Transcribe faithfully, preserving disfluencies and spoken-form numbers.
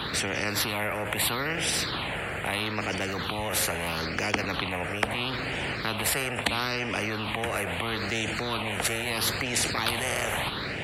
Sir N C R officers ay makadago po sa gaganapin ng meeting. At the same time, ayun po ay birthday po ni J S P Spider.